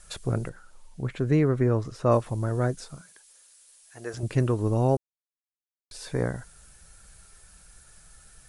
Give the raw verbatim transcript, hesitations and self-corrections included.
splendor, which to thee reveals itself on my right side, and is enkindled with all the sphere.